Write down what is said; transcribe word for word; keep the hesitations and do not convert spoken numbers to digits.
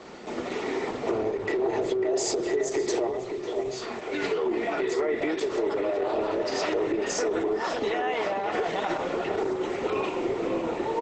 Uh, can I have less of his guitar, please? It's very beautiful, but I, I just don't need so much. Yeah, yeah.